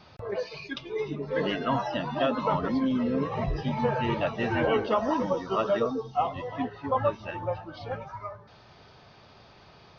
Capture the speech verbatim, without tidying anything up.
Les anciens cadrans lumineux utilisaient la désintégration du radium pour des sulfures de zinc.